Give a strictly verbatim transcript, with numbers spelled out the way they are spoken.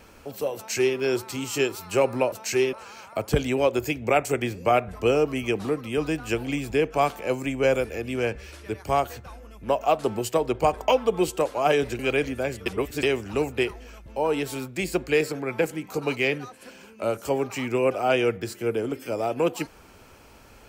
All sorts of trainers, t-shirts, job lots, train. I tell you what, the thing Bradford is bad. Birmingham, bloody hell, they junglies, they park everywhere and anywhere. They park not at the bus stop, they park on the bus stop. I had a really nice day. They've loved it. Oh yes, it's a decent place. I'm going to definitely come again. Uh, Coventry Road, I heard Disco Day. Look at that. No chip.